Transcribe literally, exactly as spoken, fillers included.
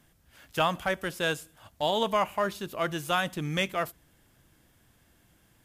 John Piper says, all of our hardships are designed to make our